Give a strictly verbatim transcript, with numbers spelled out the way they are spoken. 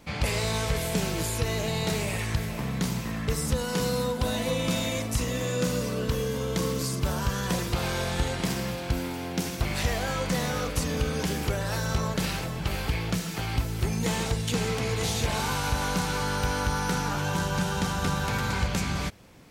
Everything you say is a way to lose my mind. I'm held down to the ground. You never gave me the shot.